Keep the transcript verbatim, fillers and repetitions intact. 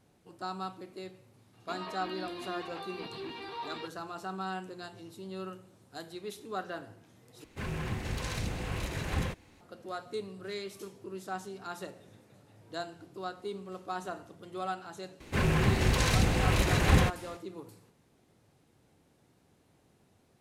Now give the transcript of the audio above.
utama P T Pancawira Usaha Jawa Timur yang bersama-sama dengan Insinyur Haji Wisnuwardana, Ketua Tim Restrukturisasi Aset dan Ketua Tim Pelepasan atau Penjualan Aset Pancawira Usaha Jawa Timur